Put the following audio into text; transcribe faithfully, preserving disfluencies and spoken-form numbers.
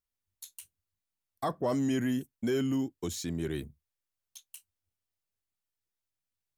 Akwa mmiri n'elu osimiri.